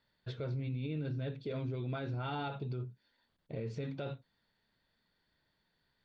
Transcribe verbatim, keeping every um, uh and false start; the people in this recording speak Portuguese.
com as meninas, né? Porque é um jogo mais rápido, é, sempre tá